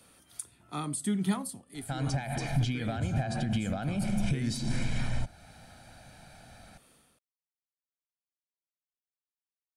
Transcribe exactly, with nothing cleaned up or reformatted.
Um, student council. If Contact Giovanni, Pastor Giovanni. His